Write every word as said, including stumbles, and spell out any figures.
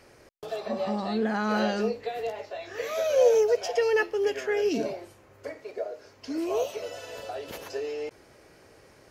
Oh, hello. Hey, what you doing up on the tree?